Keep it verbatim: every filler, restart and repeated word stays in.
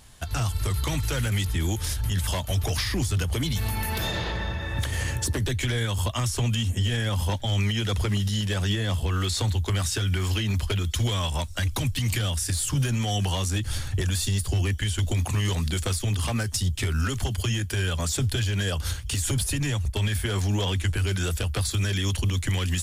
Harpe. Quant à la météo, il fera encore chaud cet après-midi. Spectaculaire incendie hier en milieu d'après-midi derrière le centre commercial de Vrines près de Thouars. Un camping-car s'est soudainement embrasé et le sinistre aurait pu se conclure de façon dramatique. Le propriétaire, un septuagénaire qui s'obstinait en effet à vouloir récupérer des affaires personnelles et autres documents administratifs,